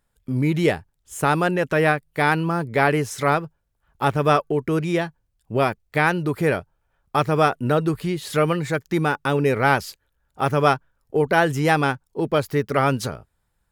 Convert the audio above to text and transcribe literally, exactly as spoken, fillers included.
Media सामान्यतया कानमा गाडे स्राव अथवा ओटोरिया वा कान दुखेर अथवा नदुखी श्रवण शक्तिमा आउने ह्रास अथवा ओटाल्जियामा उपस्थित रहन्छ।